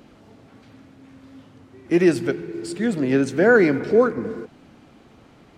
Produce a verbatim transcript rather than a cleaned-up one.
It is, excuse me, it is very important